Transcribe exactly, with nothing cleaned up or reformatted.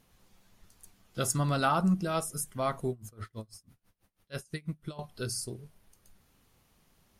Das Marmeladenglas ist vakuumverschlossen, deswegen ploppt es so.